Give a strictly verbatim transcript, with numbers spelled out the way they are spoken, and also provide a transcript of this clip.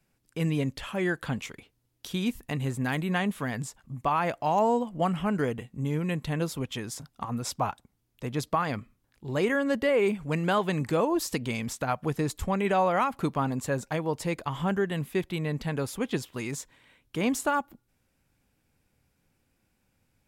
in the entire country. Keith and his ninety-nine friends buy all one hundred new Nintendo Switches on the spot. They just buy them. Later in the day, when Melvin goes to GameStop with his twenty dollars off coupon and says, "I will take one hundred fifty Nintendo Switches, please," GameStop